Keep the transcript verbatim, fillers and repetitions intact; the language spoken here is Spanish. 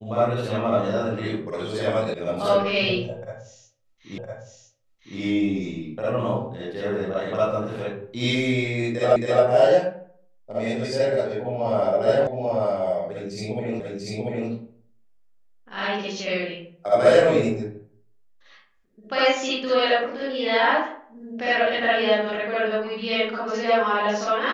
un barrio que se llama la Avenida del Río, por eso se llama que quedamos Ok. cerca. Y, y, pero no, es chévere, es bastante fresco. Y de la, de la playa, también estoy cerca, estoy como a, la playa como a veinticinco minutos, veinticinco minutos. Ay, qué chévere. A la playa no viniste. Pues sí tuve la oportunidad, pero en realidad no recuerdo muy bien cómo se llamaba la zona.